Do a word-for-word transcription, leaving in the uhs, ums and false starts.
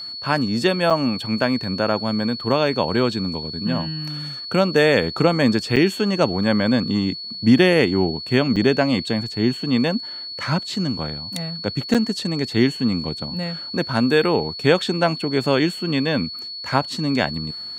반 이재명 정당이 된다라고 하면은 돌아가기가 어려워지는 거거든요. 음. 그런데 그러면 이제 제일 순위가 뭐냐면은 이 미래 요 개혁 미래당의 입장에서 제일 순위는 다 합치는 거예요. 네. 그러니까 빅텐트 치는 게 제일 순위인 거죠. 네. 근데 반대로 개혁신당 쪽에서 일 순위는 다 합치는 게 아닙니다.